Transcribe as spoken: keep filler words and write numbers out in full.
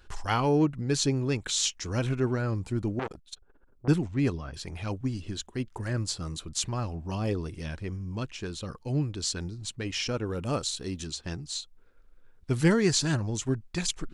proud missing link strutted around through the woods, little realizing how we, his great-grandsons, would smile wryly at him, much as our own descendants may shudder at us ages hence. The various animals were desperately